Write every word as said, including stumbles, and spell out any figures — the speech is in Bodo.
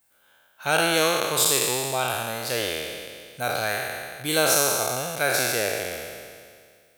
हारियाव भ'सलेखौ मान होनाय जायो, नाथाय बिलासआव हाबनो राजि जायाखैमोन।